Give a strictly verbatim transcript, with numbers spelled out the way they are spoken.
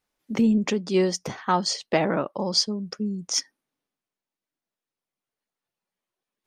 The introduced house sparrow also breeds.